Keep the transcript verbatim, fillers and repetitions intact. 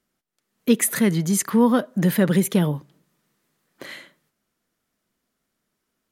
Extrait du discours de Fabrice Caro.